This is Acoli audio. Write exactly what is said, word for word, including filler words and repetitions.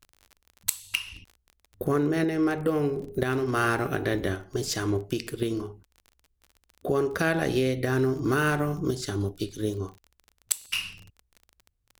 Kwon mene madong dano maro adada me chamo pig ringo. Kwon kala aye dano maro me chamo pig ringo.